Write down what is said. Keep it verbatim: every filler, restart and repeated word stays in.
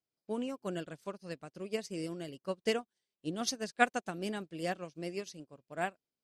junio con el refuerzo de patrullas y de un helicóptero, y no se descarta también ampliar los medios e incorporar